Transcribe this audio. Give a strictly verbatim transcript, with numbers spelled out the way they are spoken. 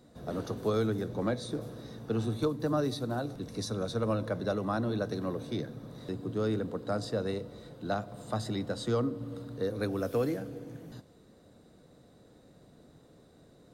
a nuestros pueblos y el comercio, pero surgió un tema adicional que se relaciona con el capital humano y la tecnología. Se discutió ahí la importancia de la facilitación eh, regulatoria.